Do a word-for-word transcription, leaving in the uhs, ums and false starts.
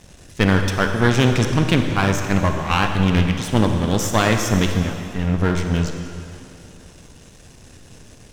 thinner tart version, because pumpkin pie is kind of a lot, and you know, you just want a little slice, so making a thin version is